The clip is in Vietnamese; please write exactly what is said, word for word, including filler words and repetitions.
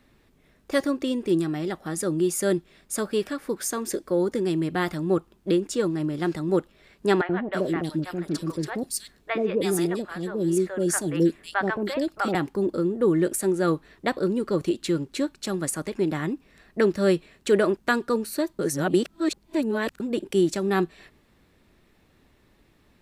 Theo thông tin từ nhà máy lọc hóa dầu Nghi Sơn, sau khi khắc phục xong sự cố từ ngày mười ba tháng một đến chiều ngày mười lăm tháng một, nhà máy hoạt động đạt một trăm phần trăm công suất. Đại diện nhà máy lọc hóa dầu Nghi Sơn khẳng định và cam kết bảo đảm cung ứng đủ lượng xăng dầu đáp ứng nhu cầu thị trường trước, trong và sau Tết Nguyên đán. Đồng thời, chủ động tăng công suất ở gió bí hơi định kỳ trong năm